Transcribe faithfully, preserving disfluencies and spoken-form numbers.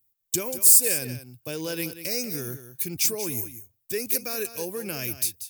Don't sin by letting anger control you. Think about it overnight